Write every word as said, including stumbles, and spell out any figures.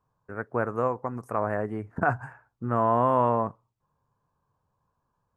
Recuerdo cuando trabajé allí. No,